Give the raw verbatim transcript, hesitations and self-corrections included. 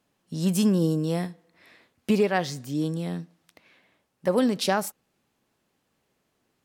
единение, перерождение. Довольно часто